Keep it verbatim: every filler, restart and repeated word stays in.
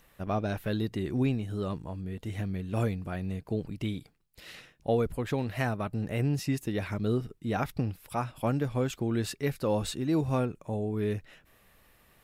Der var i hvert fald lidt uh, uenighed om, om uh, det her med løgn var en uh, god idé. Og uh, produktionen her var den anden sidste, jeg har med i aften fra Rønde Højskoles efterårs elevhold, og uh,